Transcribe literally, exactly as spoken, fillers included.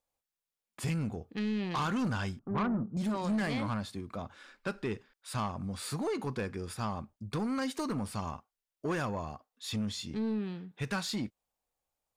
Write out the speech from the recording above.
前後、うん、あるない、うん、いるいないの話というか、だってさ、もうすごいことやけどさ、どんな人でもさ、親は死ぬし、うん、下手しい